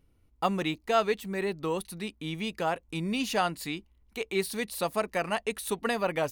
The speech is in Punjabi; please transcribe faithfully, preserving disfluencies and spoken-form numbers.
ਅਮਰੀਕਾ ਵਿੱਚ ਮੇਰੇ ਦੋਸਤ ਦੀ ਈ ਵੀ ਕਾਰ ਇੰਨੀ ਸ਼ਾਂਤ ਸੀ ਕਿ ਇਸ ਵਿੱਚ ਸਫ਼ਰ ਕਰਨਾ ਇੱਕ ਸੁਪਨੇ ਵਰਗਾ ਸੀ।